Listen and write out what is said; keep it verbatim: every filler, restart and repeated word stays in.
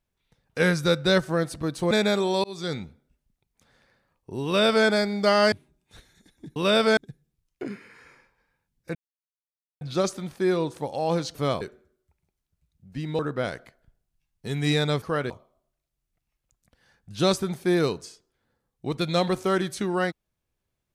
is the difference between winning and losing. Living and dying. Living. Justin Fields, for all his felt, the quarterback in the N F L credit. Justin Fields with the number thirty-two rank